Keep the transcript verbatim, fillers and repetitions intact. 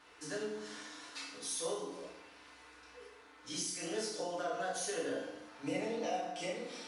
Сіздің сол дискіңіз қолдарына түседі. Менің әпкем